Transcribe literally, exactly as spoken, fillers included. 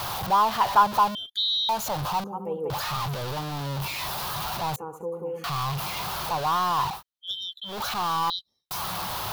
ได้ค่ะตอนตอนก็ส่งข้อมูลไปอยู่ค่ะเดี๋ยวยังรอสักครู่นะคะแต่ว่าลูกค้า